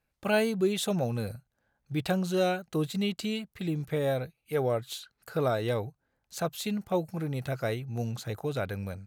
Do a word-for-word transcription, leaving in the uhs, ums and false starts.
प्राय बै समावनो, बिथांजोआ दजिनैथि फिल्मफेयार एवार्ड्स खोला याव साबसिन फावखुंग्रिनि थाखाय मुं सायख' जादोंमोन।